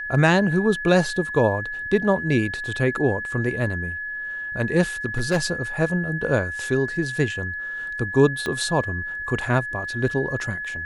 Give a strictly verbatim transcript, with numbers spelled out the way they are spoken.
A man who was blessed of God did not need to take aught from the enemy, and if the possessor of heaven and earth filled his vision, the goods of Sodom could have but little attraction.